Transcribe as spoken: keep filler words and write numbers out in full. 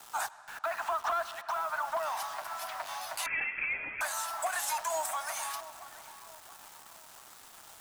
What is you doing for me?